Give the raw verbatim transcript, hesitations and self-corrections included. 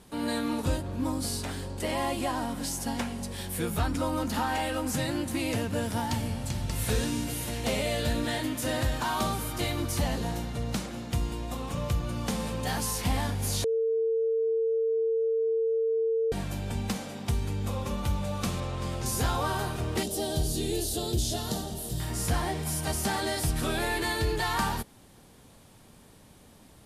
Im Rhythmus der Jahreszeit, für Wandlung und Heilung sind wir bereit. Fünf Elemente auf dem Teller, das Herz. Sauer, bitter, süß und scharf, Salz, das alles krönen darf.